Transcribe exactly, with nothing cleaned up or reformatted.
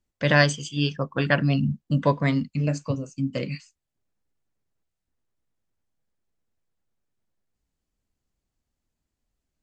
pero a veces sí dejo colgarme en- un poco en, en las cosas íntegras.